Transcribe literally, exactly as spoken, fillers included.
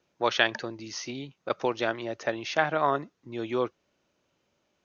واشنگتن دی سی و پرجمعیت ترین شهر آن نیویورک